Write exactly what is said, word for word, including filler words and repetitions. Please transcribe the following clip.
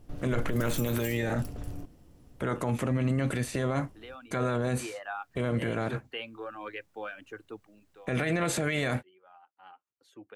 en los primeros años de vida, pero conforme el niño crecía, cada vez iba a empeorar. El rey no lo sabía,